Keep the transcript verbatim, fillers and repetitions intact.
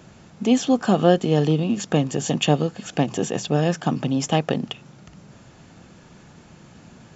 This will cover their living expenses and travel expenses as well as company stipend